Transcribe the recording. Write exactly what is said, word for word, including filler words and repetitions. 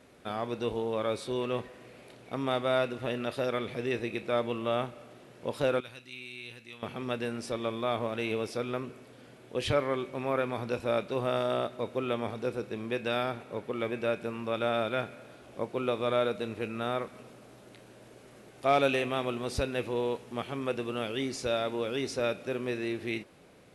عبده ورسوله أما بعد فإن خير الحديث كتاب الله وخير الهدي هدي محمد صلى الله عليه وسلم وشر الأمور محدثاتها وكل محدثة بدعة وكل بدعة ضلالة وكل ضلالة في النار. قال الإمام المصنف محمد بن عيسى أبو عيسى الترمذي في